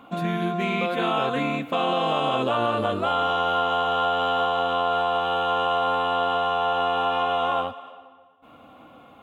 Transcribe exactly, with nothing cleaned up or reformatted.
To be jolly, fa la la la.